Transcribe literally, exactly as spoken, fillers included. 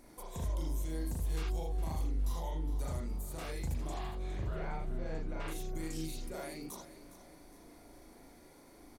Du willst Hip-Hop machen, komm dann zeig mal. Ja, vielleicht bin ich dein